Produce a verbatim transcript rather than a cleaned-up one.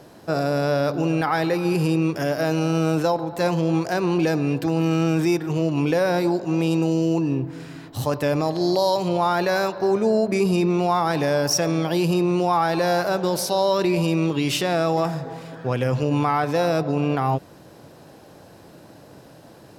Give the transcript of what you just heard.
عليهم أأنذرتهم أم لم تنذرهم لا يؤمنون ختم الله على قلوبهم وعلى سمعهم وعلى أبصارهم غشاوة ولهم عذاب عظيم.